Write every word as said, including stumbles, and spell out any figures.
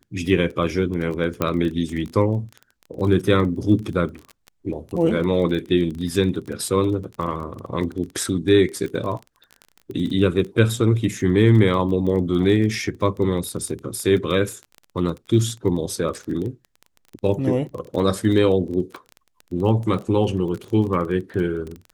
je dirais pas jeune, mais bref, à mes dix-huit ans, on était un groupe d'amis. Donc, Oui. vraiment, on était une dizaine de personnes, un, un groupe soudé, et cetera. Il y avait personne qui fumait, mais à un moment donné, je sais pas comment ça s'est passé. Bref, on a tous commencé à fumer. Donc, euh, Oui. on a fumé en groupe. Donc maintenant, je me retrouve avec euh,